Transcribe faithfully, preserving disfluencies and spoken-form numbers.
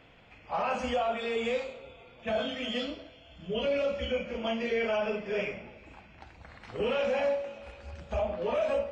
ஆசியாவிலேயே கல்வியில் முதலிடத்தில் இருக்கும் மண்ணிலே நான் இருக்கிறேன். உலக உலக